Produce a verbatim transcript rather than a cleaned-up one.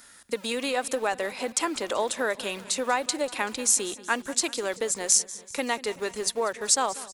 The beauty of the weather had tempted Old Hurricane to ride to the county seat on particular business, connected with his ward herself.